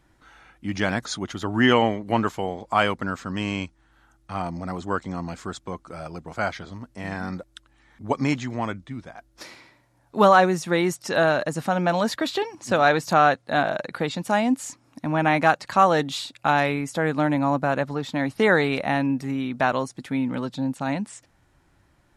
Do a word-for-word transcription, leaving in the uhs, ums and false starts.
eugenics, which was a real wonderful eye-opener for me um, when I was working on my first book, uh, Liberal Fascism. And what made you want to do that? Well, I was raised uh, as a fundamentalist Christian, so I was taught uh, creation science. And when I got to college, I started learning all about evolutionary theory and the battles between religion and science.